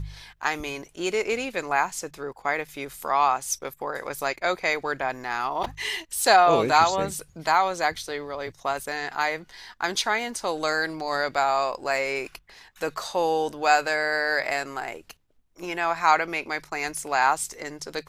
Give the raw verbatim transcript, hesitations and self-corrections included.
I mean, it it even lasted through quite a few frosts before it was like, okay, we're done now. Oh, So that interesting. was that was actually really pleasant. I'm I'm trying to learn more about like the cold weather and like you know how to make my plants last into the